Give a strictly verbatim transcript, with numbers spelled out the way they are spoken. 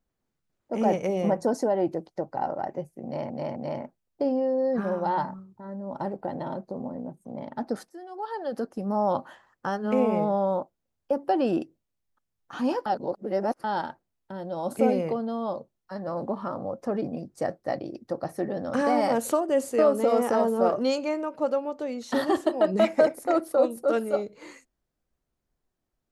とか、まあ、調子悪い時とかはですね、ねえねえっていうのは、ああの、あるかなと思いますね。あと、普通のご飯の時も、あのーやっぱり、早く送ればさ、あの、遅い子の、あの、ご飯を取りに行っちゃったりとかするのああ、まあで、そうですそようね。そうそうあの、そ人間の子供と一緒ですもんね。う。そうそう本そう当そう。に。